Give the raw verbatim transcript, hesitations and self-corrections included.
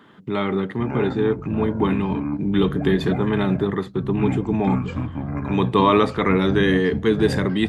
La verdad que me parece muy bueno lo que te decía también antes, respeto mucho como, como todas las carreras de, pues, de servicio